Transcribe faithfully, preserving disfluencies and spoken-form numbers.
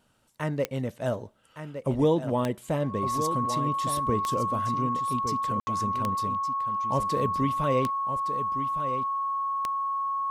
and the N F L, and the a worldwide fan base has continued to spread to over one hundred eighty countries and counting. After a brief hiatus, after a brief hiatus.